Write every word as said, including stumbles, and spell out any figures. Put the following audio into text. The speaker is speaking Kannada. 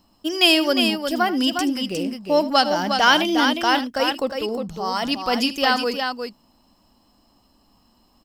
ಇನ್ನೇ ಒಂದು ಮುಖ್ಯವಾದ ಮೀಟಿಂಗ್ಗೆ ಹೋಗುವಾಗ ದಾರಿಲಿ ನನ್ನ ಕಾರ್ ಕೈ ಕೊಟ್ಟು ಭಾರಿ ಫಜೀತಿ ಆಗೋಯ್ತು.